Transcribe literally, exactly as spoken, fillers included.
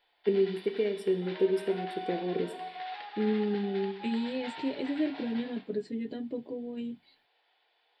Que me dijiste que si no te gusta mucho te aburres. Mm, Y es que ese es el problema, por eso yo tampoco voy